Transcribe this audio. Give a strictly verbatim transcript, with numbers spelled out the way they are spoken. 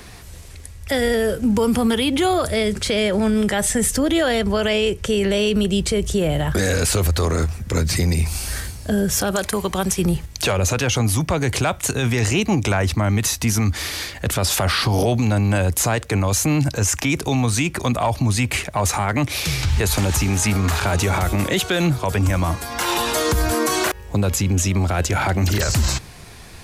Uh, buon pomeriggio, eh, c'è un gas in studio e vorrei che lei mi dice chi era. Eh, Salvatore Branzini. Uh, Salvatore Branzini. Tja, das hat ja schon super geklappt. Wir reden gleich mal mit diesem etwas verschrobenen Zeitgenossen. Es geht um Musik und auch Musik aus Hagen. Hier ist hundertsieben Komma sieben Radio Hagen. Ich bin Robin Hirmer. hundertsieben Komma sieben Radio Hagen hier.